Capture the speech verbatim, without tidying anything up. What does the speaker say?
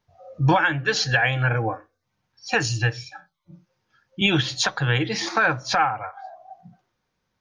Buɛendas d Ɛin Ṛwa, ta sdat ta, yiwet d taqbaylit, tayeḍ d taɛrabt.